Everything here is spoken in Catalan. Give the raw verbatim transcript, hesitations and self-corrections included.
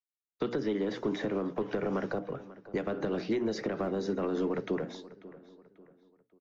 Totes elles conserven poc de remarcable, llevat de les llindes gravades de les obertures.